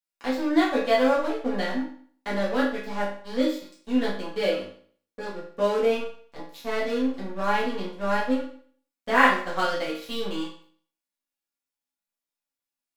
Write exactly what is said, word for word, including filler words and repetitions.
I shall never get her away from them, and I want her to have a delicious do-nothing day, filled with boating and chatting and riding and driving. That is the holiday she needs.